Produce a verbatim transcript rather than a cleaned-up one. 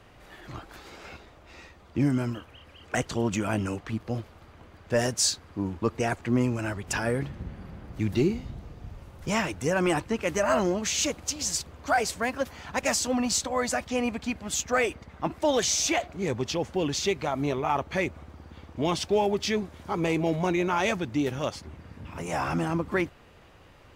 Look, you remember I told you I know people, feds, who looked after me when I retired? You did? Yeah, I did. I mean, I think I did. I don't know. Shit, Jesus Christ, Franklin. I got so many stories, I can't even keep them straight. I'm full of shit. Yeah, but your full of shit got me a lot of paper. One score with you, I made more money than I ever did hustling. Oh, yeah, I mean, I'm a great